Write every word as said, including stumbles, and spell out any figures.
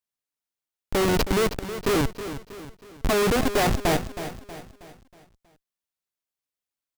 Holding breath.